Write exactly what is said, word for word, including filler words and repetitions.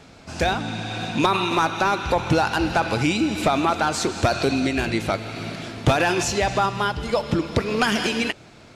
Mamata qabla antabhi famata subatun minanifak. Barang siapa mati kok belum pernah ingin